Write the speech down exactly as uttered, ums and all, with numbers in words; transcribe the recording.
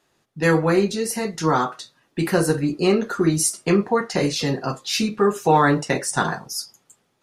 Their wages had dropped because of the increased importation of cheaper foreign textiles.